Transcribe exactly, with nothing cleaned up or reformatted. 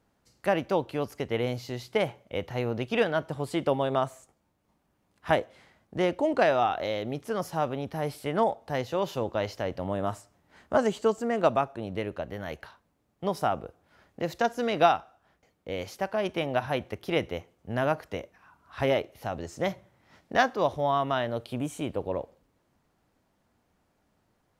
しっかりと気をつけて練習して対応できるようになってほしいと思います。はい。で、今回はみっつのサーブに対しての対処を紹介したいと思います。まずひとつめがバックに出るか出ないかのサーブ。で、ふたつめが下回転が入って切れて長くて速いサーブですね。で、あとはフォア前の厳しいところ。